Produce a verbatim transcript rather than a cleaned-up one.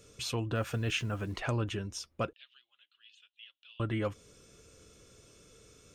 universal definition of intelligence, but everyone agrees that the ability of